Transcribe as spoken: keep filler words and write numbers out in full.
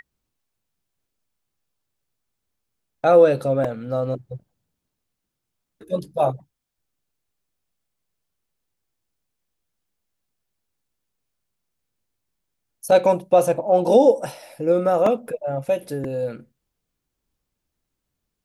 Ah ouais, quand même. Non, non, non. Ça compte pas. Ça compte pas. Ça compte- En gros, le Maroc, en fait, euh,